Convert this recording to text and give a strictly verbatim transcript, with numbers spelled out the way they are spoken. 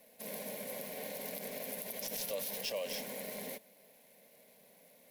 Starts to charge.